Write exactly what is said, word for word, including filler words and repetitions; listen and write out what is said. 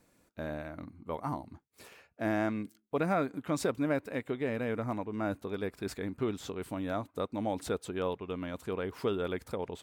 eh, vår arm. Um, och det här konceptet, ni vet E K G, det är ju det här när du mäter elektriska impulser ifrån hjärtat. Normalt sett så gör du det med, jag tror det är sju elektroder som